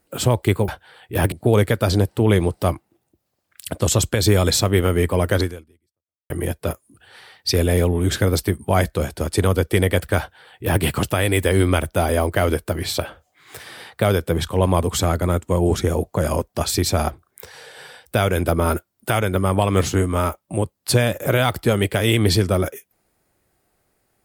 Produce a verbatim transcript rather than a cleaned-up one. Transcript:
shokki, kun jääkin kuuli, ketä sinne tuli, mutta tuossa spesiaalissa viime viikolla käsiteltiin, että siellä ei ollut yksinkertaisesti vaihtoehtoa, että siinä otettiin ne, ketkä jääkiekosta eniten ymmärtää ja on käytettävissä, käytettävissä kun lomautuksen aikana, että voi uusia ukkoja ottaa sisään täydentämään, täydentämään valmennusryhmää, mutta se reaktio, mikä ihmisiltä